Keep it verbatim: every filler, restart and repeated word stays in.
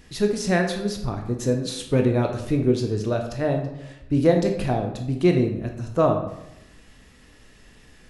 He took his hands from his pockets and, spreading out the fingers of his left hand, began to count, beginning at the thumb.